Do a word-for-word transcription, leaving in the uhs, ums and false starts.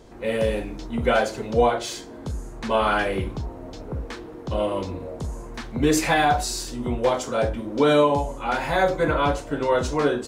and you guys can watch my um, mishaps. You can watch what I do well. I have been an entrepreneur. I just wanted to